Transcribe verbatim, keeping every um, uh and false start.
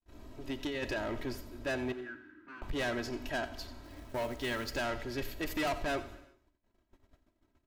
the gear down, because then the R P M isn't kept while the gear is down, because if, if the R P M